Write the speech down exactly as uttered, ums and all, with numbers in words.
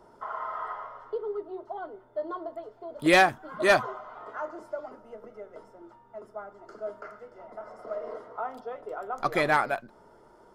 Even with you on, the numbers ain't still the same. Yeah, yeah. I just don't want to be a video vixen, hence why I didn't go for the video. That's just what it is. I enjoyed it. I loved it. Okay, now that